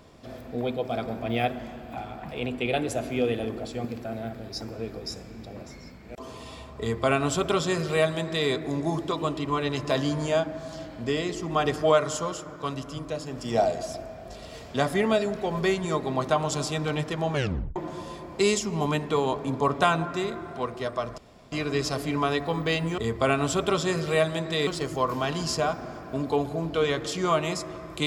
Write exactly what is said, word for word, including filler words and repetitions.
Un hueco para acompañar a, en este gran desafío de la educación que están realizando desde el CODICET. Muchas gracias. Eh, para nosotros es realmente un gusto continuar en esta línea de sumar esfuerzos con distintas entidades. La firma de un convenio, como estamos haciendo en este momento, es un momento importante porque a partir de esa firma de convenio, eh, para nosotros es realmente se formaliza un conjunto de acciones que